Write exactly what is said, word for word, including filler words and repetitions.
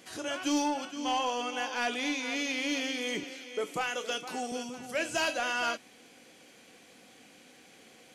فخر دود مال علی به فرق کوفه زدم.